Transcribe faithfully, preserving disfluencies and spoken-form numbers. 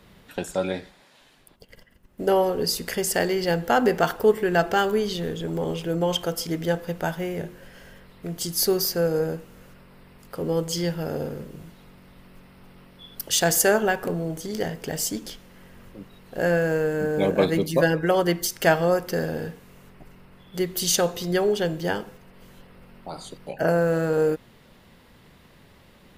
Très salé. Non, le sucré salé, j'aime pas, mais par contre, le lapin, oui, je, je mange, je le mange quand il est bien préparé. euh, Une petite sauce, euh, comment dire, euh, chasseur, là, comme on dit, la classique. À Euh, base de avec du quoi? vin blanc, des petites carottes, euh, des petits champignons, j'aime bien. Ah, super. Euh,